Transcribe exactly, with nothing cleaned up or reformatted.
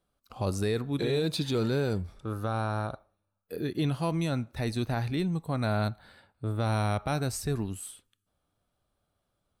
حاضر بوده. چه جالب. و اینها میان تجزیه و تحلیل میکنن و بعد از سه روز